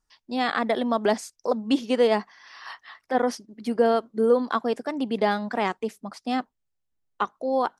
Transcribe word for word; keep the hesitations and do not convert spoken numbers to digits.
ada lima belas lebih gitu ya. Terus juga belum aku itu kan di bidang kreatif, maksudnya aku